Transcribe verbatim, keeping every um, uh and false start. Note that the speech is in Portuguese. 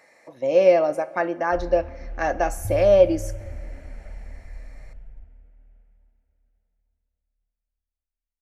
novelas, a qualidade da, a, das séries.